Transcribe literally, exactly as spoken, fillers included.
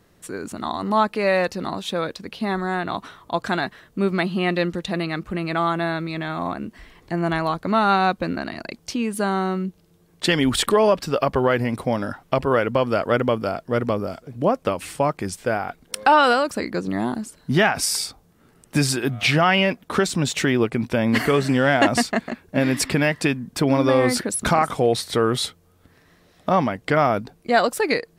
And I'll unlock it and I'll show it to the camera and I'll I'll kind of move my hand in pretending I'm putting it on him, you know, and, and then I lock him up and then I like tease him. Jamie, scroll up to the upper right-hand corner. Upper right, above that, right above that, right above that. What the fuck is that? Oh, that looks like it goes in your ass. Yes. This is a giant Christmas tree looking thing that goes in your ass and it's connected to one of Merry those Christmas. cock holsters. Oh my God. Yeah, it looks like it